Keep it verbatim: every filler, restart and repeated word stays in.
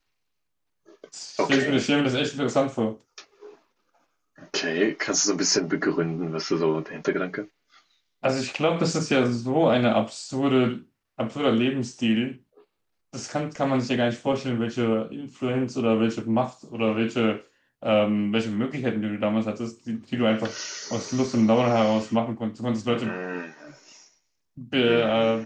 Das okay. stelle ich mir das Film das echt interessant vor. Okay, kannst du so ein bisschen begründen, was ist so der Hintergedanke? Also ich glaube, das ist ja so eine absurde, absurder Lebensstil. Das kann, kann man sich ja gar nicht vorstellen, welche Influence oder welche Macht oder welche, ähm, welche Möglichkeiten, die du damals hattest, die, die du einfach aus Lust und Laune heraus machen konntest. Du konntest Leute Mm, be, mm, äh,